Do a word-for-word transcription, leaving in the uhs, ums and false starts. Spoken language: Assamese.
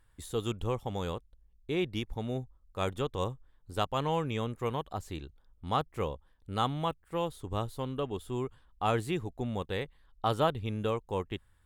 বিশ্বযুদ্ধৰ সময়ত এই দ্বীপসমূহ কাৰ্যতঃ জাপানৰ নিয়ন্ত্ৰণত আছিল, মাত্ৰ নামমাত্ৰ সুভাষ চন্দ্ৰ বসুৰ আৰ্জী হুকুম মতে আজাদ হিন্দৰ কৰ্তৃত্বত।